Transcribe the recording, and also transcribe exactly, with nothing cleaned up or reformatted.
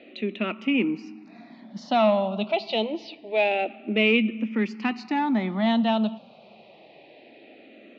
two top teams. So the Christians were, made the first touchdown. They ran down the